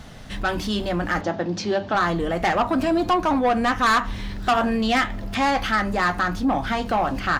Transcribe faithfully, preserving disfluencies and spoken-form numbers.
บางทีเนี่ยมันอาจจะเป็นเชื้อกลายหรืออะไรแต่ว่าคนไข้ไม่ต้องกังวลนะคะตอนนี้แค่ทานยาตามที่หมอให้ก่อนค่ะ